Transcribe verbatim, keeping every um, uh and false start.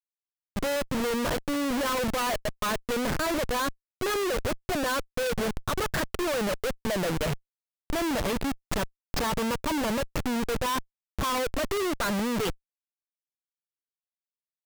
Bedroom ꯑꯅꯤ ꯌꯥꯎꯕ apartment ꯍꯥꯏꯔꯒ ꯅꯪꯅ ꯎꯠꯄꯅ ꯕꯦꯗꯔꯨꯝ ꯑꯃꯈꯛꯀꯤ ꯑꯣꯏꯅ ꯎꯠꯅ ꯂꯩꯔꯦ꯫ ꯅꯪꯅ ꯑꯩꯒꯤ ꯆꯞ ꯆꯥꯕ ꯃꯐꯝ ꯑꯃ ꯊꯤꯕꯗ ꯐꯥꯎ ꯃꯇꯦꯡ ꯄꯥꯡꯅꯤꯡꯗꯦ꯫